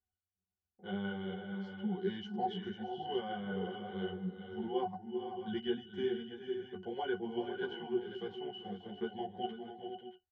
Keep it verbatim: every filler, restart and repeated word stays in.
Surtout et je pense que du coup, heu, hem, vouloir l'égalité, pour moi les revendications de toute façon sont complètement contre.